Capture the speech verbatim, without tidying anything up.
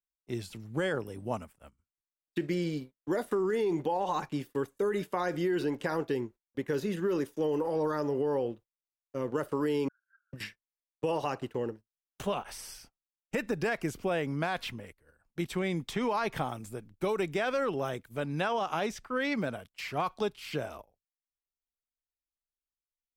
is rarely one of them. To be refereeing ball hockey for thirty-five years and counting, because he's really flown all around the world uh, refereeing ball hockey tournaments. Plus, Hit the Deck is playing matchmaker between two icons that go together like vanilla ice cream and a chocolate shell.